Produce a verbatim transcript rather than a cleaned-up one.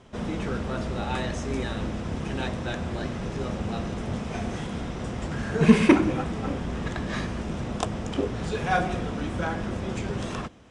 Feature request for the I S E on Connect back to like two thousand eleven. Does it have any of the refactor features?